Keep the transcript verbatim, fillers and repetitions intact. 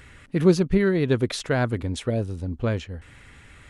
It was a period of extravagance rather than pleasure.